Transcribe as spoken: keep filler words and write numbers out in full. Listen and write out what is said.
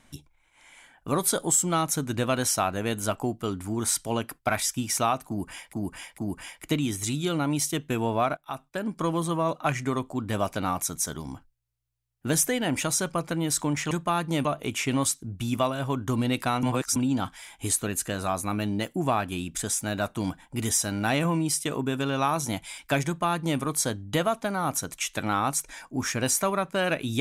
V roce osmnáct set devadesát devět zakoupil dvůr spolek pražských sládků, který zřídil na místě pivovar a ten provozoval až do roku devatenáct set sedm. Ve stejném čase patrně skončila dopádně i činnost bývalého Dominikánského mlýna. Historické záznamy neuvádějí přesné datum, kdy se na jeho místě objevily lázně. Každopádně v roce devatenáct set čtrnáct už restauratér